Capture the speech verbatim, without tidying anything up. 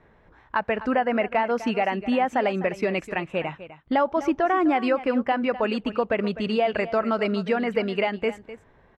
apertura de mercados y garantías a la inversión extranjera. La opositora añadió que un cambio político permitiría el retorno de millones de migrantes